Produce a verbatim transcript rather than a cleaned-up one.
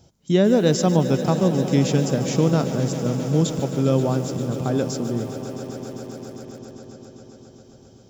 He added that some of the tougher vocations have shown up as the most popular ones in a pilot survey.